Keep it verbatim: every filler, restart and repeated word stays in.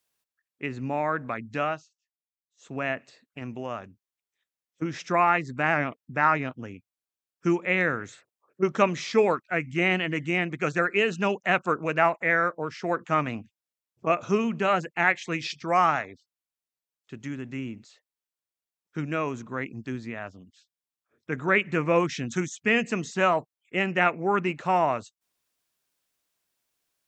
is marred by dust, sweat, and blood, who strives valiantly, who errs, who comes short again and again, because there is no effort without error or shortcoming, but who does actually strive to do the deeds, who knows great enthusiasms, the great devotions, who spends himself in that worthy cause,